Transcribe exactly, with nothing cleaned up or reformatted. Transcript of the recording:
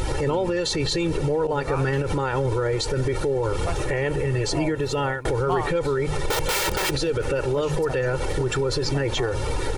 In all this, he seemed more like a man of my own race than before, and in his eager desire for her recovery, exhibit that love for death which was his nature.